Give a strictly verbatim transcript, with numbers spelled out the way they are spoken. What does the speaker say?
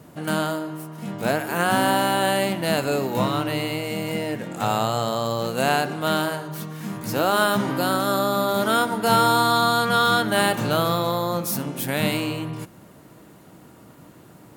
enough, but I never wanted all that much. So I'm gone, I'm gone on that lonesome train.